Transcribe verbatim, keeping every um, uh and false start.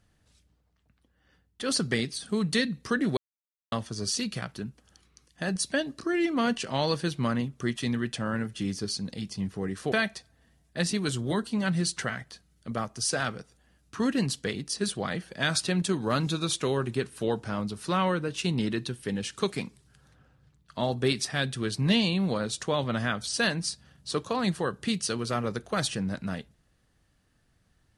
Joseph Bates, who did pretty well as a sea captain, had spent pretty much all of his money preaching the return of Jesus in eighteen forty-four. In fact, as he was working on his tract about the Sabbath, Prudence Bates, his wife, asked him to run to the store to get four pounds of flour that she needed to finish cooking. All Bates had to his name was twelve and a half cents, so calling for a pizza was out of the question that night.